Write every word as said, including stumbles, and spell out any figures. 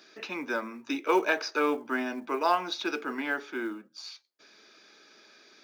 Kingdom, the O X O brand belongs to the Premier Foods.